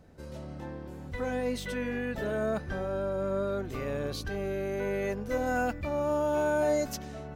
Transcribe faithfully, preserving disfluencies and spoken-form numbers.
Praise to the holiest in the heights,